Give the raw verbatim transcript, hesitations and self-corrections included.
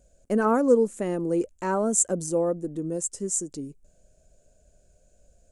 In our little family, Alice absorbed the domesticity